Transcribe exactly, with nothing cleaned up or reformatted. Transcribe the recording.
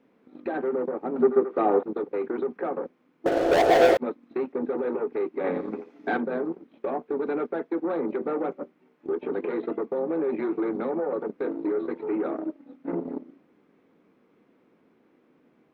scattered over hundreds of thousands of acres of cover. They must seek until they locate game, and then stalk to within effective range of their weapon, which in the case of the bowman is usually no more than fifty or sixty yards.